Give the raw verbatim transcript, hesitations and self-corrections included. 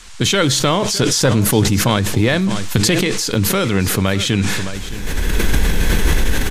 The show starts at seven forty-five p m. For tickets and further information,